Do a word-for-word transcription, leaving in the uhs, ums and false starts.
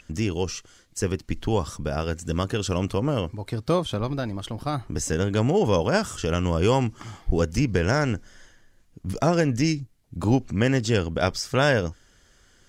די, ראש צוות פיתוח בארץ דה מרקר. שלום תומר. בוקר טוב, שלום דני, מה שלומך? בסדר גמור, והאורח שלנו היום הוא עדי בלן, אר אנד די Group Manager באפס פלייר.